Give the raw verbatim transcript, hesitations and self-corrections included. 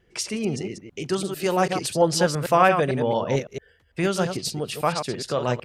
sixteens, it, it doesn't feel like it's one seventy-five anymore. It, it feels like it's much faster. It's got like